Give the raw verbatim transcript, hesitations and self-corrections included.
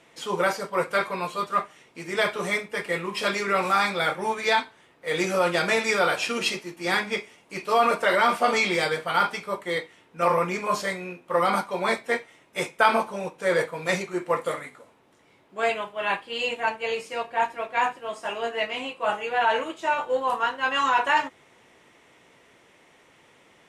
Jesús, gracias por estar con nosotros. Y dile a tu gente que Lucha Libre Online, la Rubia, el hijo de Doña Mélida, la Xuxi, Titi Angie y toda nuestra gran familia de fanáticos que nos reunimos en programas como este, estamos con ustedes, con México y Puerto Rico. Bueno, por aquí Randy Eliseo Castro Castro, saludos de México, arriba la lucha. Hugo, mándame un ataque.